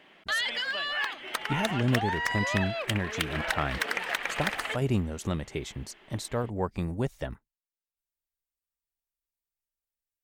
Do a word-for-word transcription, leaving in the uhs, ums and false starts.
You have limited attention, energy, and time. Stop fighting those limitations and start working with them.